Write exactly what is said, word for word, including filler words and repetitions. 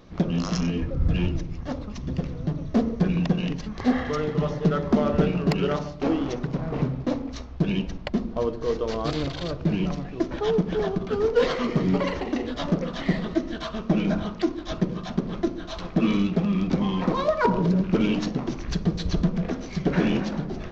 Kolik vlastně taková ten rudra stojí. A od koho to máš?